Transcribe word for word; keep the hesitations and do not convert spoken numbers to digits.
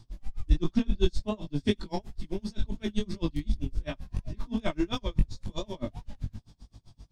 C'est nos clubs de sport de Fécamp qui vont vous accompagner aujourd'hui, qui vont faire découvrir leur sport.